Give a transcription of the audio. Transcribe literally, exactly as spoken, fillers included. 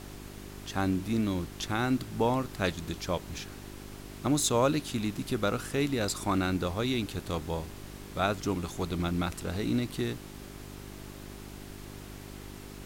چندین و چند بار تجدید چاپ میشن. اما سوال کلیدی که برای خیلی از خواننده های این کتابا و از جمله خود من مطرحه اینه که